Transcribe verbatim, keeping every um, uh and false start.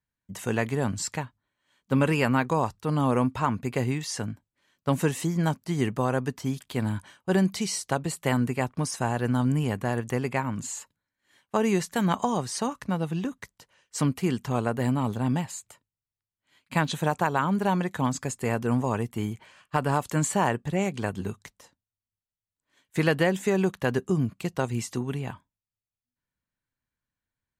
Fulla grönska, de rena gatorna och de pampiga husen, de förfinat dyrbara butikerna och den tysta beständiga atmosfären av nedärvd elegans. Var det just denna avsaknad av lukt som tilltalade henne allra mest? Kanske för att alla andra amerikanska städer hon varit i hade haft en särpräglad lukt. Philadelphia luktade unket av historia.